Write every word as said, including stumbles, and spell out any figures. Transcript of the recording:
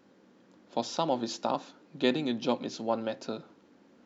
for some of its staff getting a job is one matter